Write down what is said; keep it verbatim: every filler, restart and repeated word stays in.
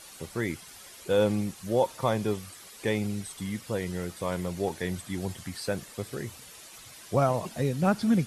for free. Um, what kind of games do you play in your time, and what games do you want to be sent for free? Well, I, not too many